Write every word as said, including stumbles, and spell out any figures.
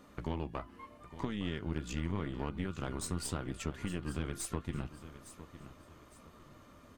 goluba, koji je uređivao i vodio Dragoslav Savić od hiljadu devetsto.